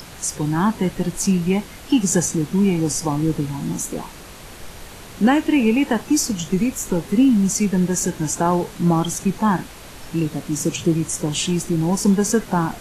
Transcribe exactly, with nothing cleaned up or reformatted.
sponate ter cilje, ki jih zasledujejo svojo dejavnostjo. Najprej je leta tisoč devetsto triinsedemdeset nastal Morski park, leta tisoč devetsto šestinosemdeset pa